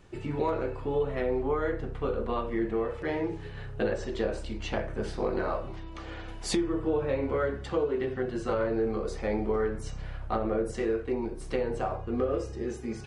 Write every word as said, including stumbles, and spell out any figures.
If you want a cool hangboard to put above your door frame, then I suggest you check this one out. Super cool hangboard, totally different design than most hangboards. Um, I would say the thing that stands out the most is these